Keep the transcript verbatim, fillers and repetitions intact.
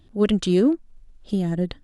Wouldn't you?" he added.